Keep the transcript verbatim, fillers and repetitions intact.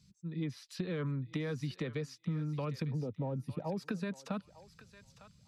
ist, ähm, der sich der Westen neunzehnhundertneunzig ausgesetzt hat.